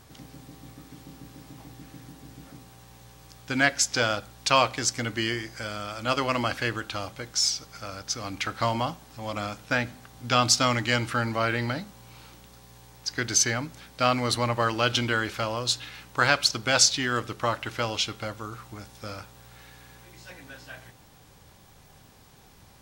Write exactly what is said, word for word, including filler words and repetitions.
The next uh, talk is going to be uh, another one of my favorite topics. Uh, it's on trachoma. I want to thank Don Stone again for inviting me. It's good to see him. Don was one of our legendary fellows. Perhaps the best year of the Proctor Fellowship ever with uh,